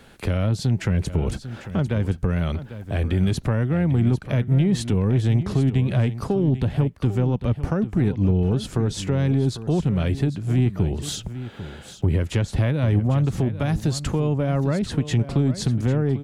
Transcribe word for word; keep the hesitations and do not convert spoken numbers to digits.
Cars and Transport. Cars and Transport. I'm David Brown, I'm David and Brown. in this program and we look program, at news stories, including a call to help develop appropriate laws for Australia's automated vehicles. We have just had a wonderful Bathurst twelve-hour race, which includes some very